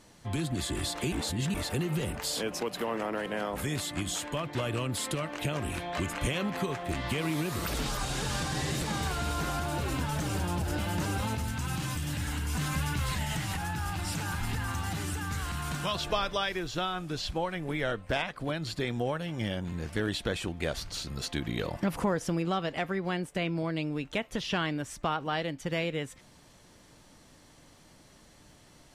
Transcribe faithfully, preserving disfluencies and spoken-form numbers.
Businesses, agencies, and events. It's what's going on right now. This is Spotlight on Stark County with Pam Cook and Gary Rivers. Well, Spotlight is on this morning. We are back Wednesday morning and very special guests in the studio. Of course, and we love it. Every Wednesday morning we get to shine the spotlight, and today it is